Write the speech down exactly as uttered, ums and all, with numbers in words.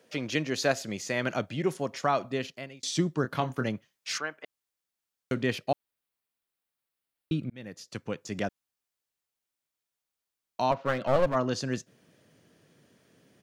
ginger sesame salmon, a beautiful trout dish, and a super comforting shrimp dish. All eight minutes to put together. Offering all of our listeners